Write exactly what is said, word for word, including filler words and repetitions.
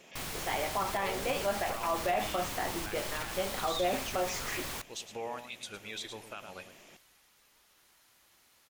It's like that point of time. Then it was like our very first start in Vietnam. Then our very first trip. Was born into a musical family.